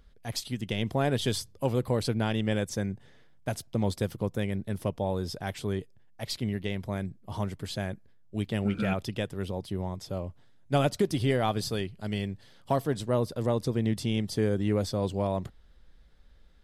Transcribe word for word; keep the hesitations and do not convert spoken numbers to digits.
execute the game plan. It's just over the course of ninety minutes, and that's the most difficult thing in, in football is actually executing your game plan one hundred percent week in, week mm-hmm. out to get the results you want. So, no, that's good to hear, obviously. I mean, Hartford's rel- a relatively new team to the U S L as well. I'm